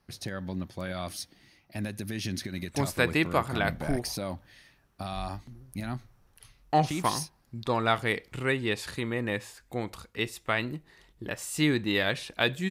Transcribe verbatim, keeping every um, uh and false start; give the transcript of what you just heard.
was terrible in the playoffs, and that division's going to get tougher with Burrow coming back. So, uh, you know, enfin, Chiefs. Dans l'arrêt Reyes Jiménez contre Espagne, la C E D H a dû